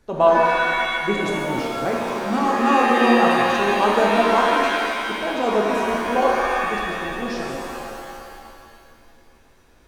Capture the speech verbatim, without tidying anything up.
about this distribution, right? Now, now we know nothing. So are there no buckets? It turns out that if we plot this distribution